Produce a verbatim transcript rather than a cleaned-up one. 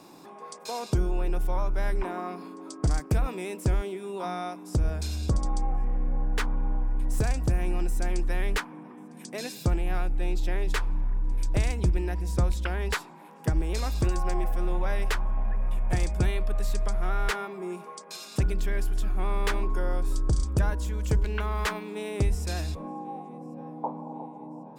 Fall through, ain't no fall back now. When I come in, turn you out. Say. Same thing on the same thing. And it's funny how things change. And you been acting so strange. Got me in my feelings, made me feel away. Ain't playing, put the shit behind me. Taking trips with your homegirls. Got you tripping on me, say.